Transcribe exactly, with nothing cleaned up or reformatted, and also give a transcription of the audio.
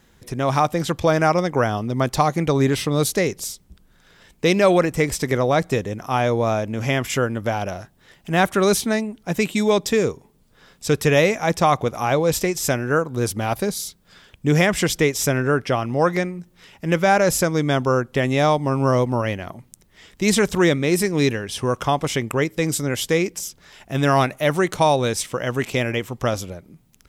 to know how things are playing out on the ground than by talking to leaders from those states. They know what it takes to get elected in Iowa, New Hampshire, and Nevada. And after listening, I think you will too. So today I talk with Iowa State Senator Liz Mathis, New Hampshire State Senator John Morgan, and Nevada Assembly Member Danielle Monroe Moreno. These are three amazing leaders who are accomplishing great things in their states, and they're on every call list for every candidate for president.